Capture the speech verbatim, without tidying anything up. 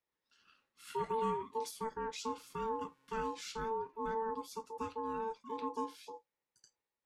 Furieux, il se range et fait une taille chaîne, menant dans cette dernière et le défie.